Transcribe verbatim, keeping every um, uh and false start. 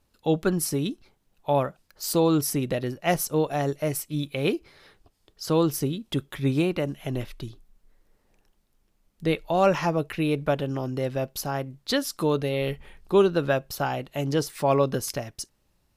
OpenSea or SolSea, that is S O L S E A, SolSea, to create an N F T. They all have a create button on their website. Just go there, go to the website and just follow the steps.